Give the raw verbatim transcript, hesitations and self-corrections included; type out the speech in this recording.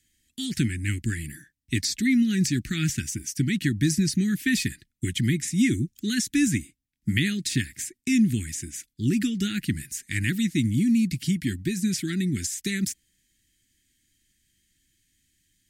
Ultimate no-brainer. It streamlines your processes to make your business more efficient, which makes you less busy. Mail checks, invoices, legal documents, and everything you need to keep your business running with Stamps.